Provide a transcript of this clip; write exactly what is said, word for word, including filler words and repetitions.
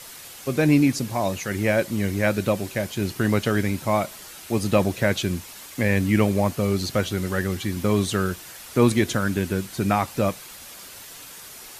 But then he needs some polish, right? He had, you know, he had the double catches. Pretty much everything he caught was a double catch, and and you don't want those, especially in the regular season. Those are those get turned into to knocked up